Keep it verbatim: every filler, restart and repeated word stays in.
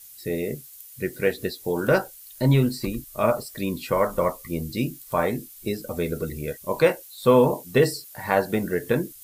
say refresh this folder, and you will see a screenshot.png file is available here. Okay, so this has been written